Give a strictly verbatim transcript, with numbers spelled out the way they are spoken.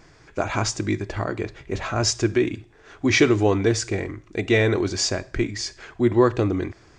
That has to be the target. It has to be. We should have won this game. Again, it was a set piece. We'd worked on them in